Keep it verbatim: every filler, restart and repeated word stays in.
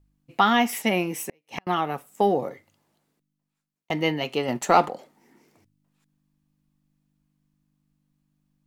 buy things they cannot afford, and then they get in trouble.